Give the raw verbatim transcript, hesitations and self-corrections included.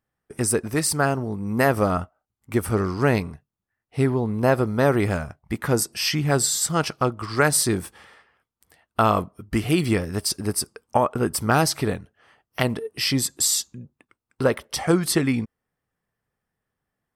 is that this man will never give her a ring. He will never marry her because she has such aggressive uh, behavior that's that's uh, that's masculine, and she's like totally